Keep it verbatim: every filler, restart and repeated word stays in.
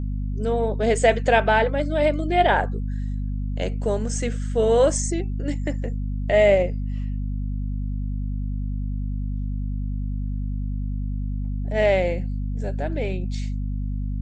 não recebe trabalho, mas não é remunerado. É como se fosse. É, é, exatamente.